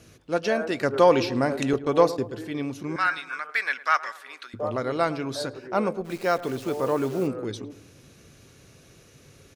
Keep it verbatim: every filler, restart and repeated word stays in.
La gente, i cattolici, ma anche gli ortodossi e perfino i musulmani, non appena il Papa ha finito di parlare all'Angelus, hanno pubblicato le sue parole ovunque su